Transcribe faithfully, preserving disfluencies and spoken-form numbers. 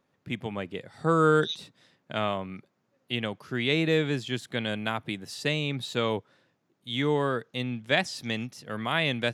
people might get hurt. Um, you know, creative is just going to not be the same. So your investment or my investment